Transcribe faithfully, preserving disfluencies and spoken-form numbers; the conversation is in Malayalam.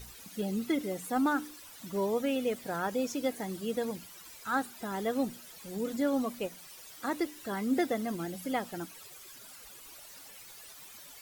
എന്ത് രസമാ ഗോവയിലെ പ്രാദേശിക സംഗീതവും ആ സ്ഥലവും ഊർജവുമൊക്കെ. അത് കണ്ടു തന്നെ മനസ്സിലാക്കണം.